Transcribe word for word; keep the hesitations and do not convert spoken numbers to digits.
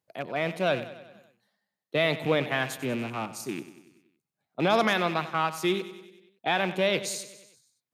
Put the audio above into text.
Atlanta, Dan Quinn has to be on the hot seat. Another man on the hot seat, Adam Gase.